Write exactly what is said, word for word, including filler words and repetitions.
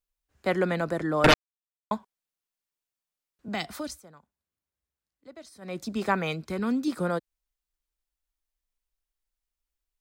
Perlomeno per loro. Beh, forse no. Le persone tipicamente non dicono